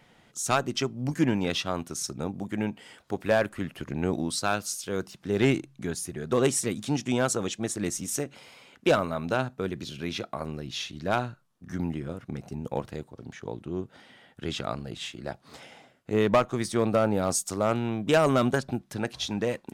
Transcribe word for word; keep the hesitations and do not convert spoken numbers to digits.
sadece bugünün yaşantısını, bugünün popüler kültürünü, ulusal stereotipleri gösteriyor. Dolayısıyla İkinci Dünya Savaşı meselesi ise bir anlamda böyle bir reji anlayışıyla gümlüyor. Metin'in ortaya koymuş olduğu reji anlayışıyla. Ee, Barkovizyon'dan yansıtılan bir anlamda tırnak içinde